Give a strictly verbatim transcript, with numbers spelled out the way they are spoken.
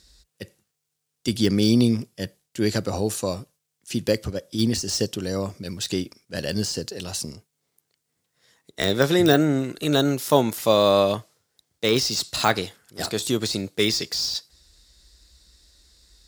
at det giver mening, at du ikke har behov for feedback på hver eneste sæt, du laver, med måske hvert andet sæt, eller sådan. Ja, i hvert fald en eller anden, en eller anden form for basispakke. Man ja. skal styre på sine basics.